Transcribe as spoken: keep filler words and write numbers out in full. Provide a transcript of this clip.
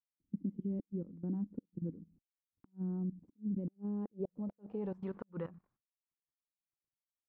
Myslím si, že jo, dvanáctou epizodu. A jsem zvědavá, jak moc velký rozdíl to bude.